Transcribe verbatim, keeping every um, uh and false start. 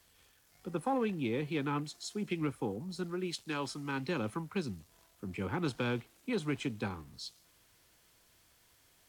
But the following year he announced sweeping reforms and released Nelson Mandela from prison. From Johannesburg, here's Richard Downs.